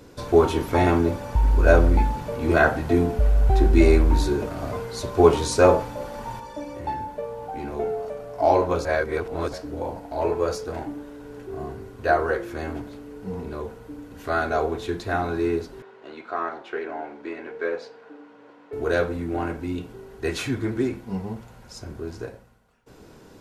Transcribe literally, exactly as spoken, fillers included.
Support your family, whatever you have to do to be able to uh, support yourself. And, you know, all of us have influence. Well, all of us don't um, direct films. Mm-hmm. You know, you find out what your talent is, and you concentrate on being the best, whatever you want to be, that you can be. Mm-hmm. Simple as that.